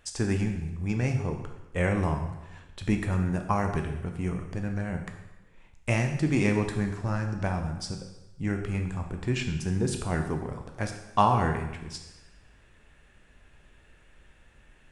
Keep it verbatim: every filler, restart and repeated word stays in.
to the Union, we may hope, ere long, to become the arbiter of Europe and America, and to be able to incline the balance of European competitions in this part of the world as our interest